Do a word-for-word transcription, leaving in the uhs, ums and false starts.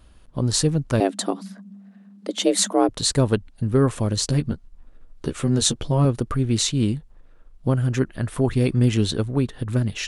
On the seventh day of Toth, the chief scribe discovered and verified a statement that from the supply of the previous year, one hundred forty-eight measures of wheat had vanished.